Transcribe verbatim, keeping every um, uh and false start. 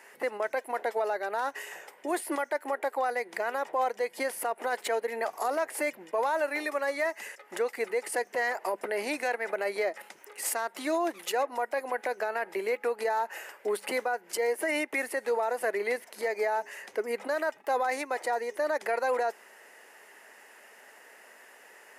थे मटक मटक वाला गाना, उस मटक मटक वाले गाना पर देखिए सपना चौधरी ने अलग से एक बवाल रील बनाई है, जो कि देख सकते हैं अपने ही घर में बनाई है। साथियों, जब मटक मटक गाना डिलीट हो गया, उसके बाद जैसे ही फिर से दोबारा से रिलीज़ किया गया, तब इतना ना तबाही मचा दी, इतना ना गर्दा उड़ा